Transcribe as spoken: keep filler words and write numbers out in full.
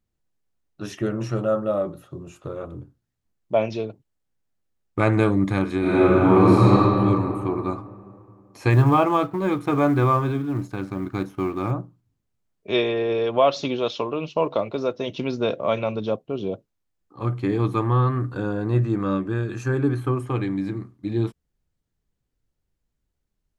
Dış görünüş önemli abi sonuçta yani. Bence de. Ben de bunu tercih ederim. Biraz zor bu soruda. Senin var mı aklında yoksa ben devam edebilirim istersen birkaç soru daha. Ee, varsa güzel sorularını sor kanka. Zaten ikimiz de aynı anda cevaplıyoruz ya. Okey, o zaman e, ne diyeyim abi? Şöyle bir soru sorayım. Bizim biliyorsun